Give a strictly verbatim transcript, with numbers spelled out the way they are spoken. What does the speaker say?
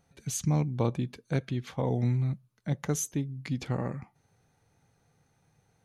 A small-bodied Epiphone acoustic guitar.